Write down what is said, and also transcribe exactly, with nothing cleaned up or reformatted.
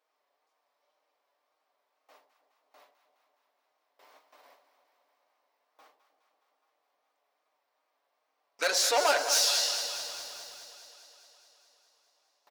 There is so much